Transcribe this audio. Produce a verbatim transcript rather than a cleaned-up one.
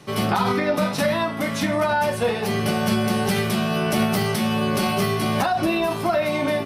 I feel my temperature rising.